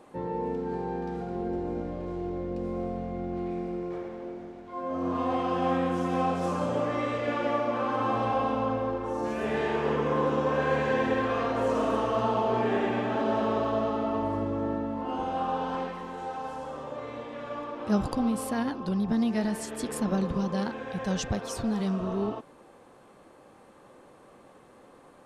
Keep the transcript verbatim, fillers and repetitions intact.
Gaurko meza Donibane Garazitik zabaldua da eta ospakizunaren buru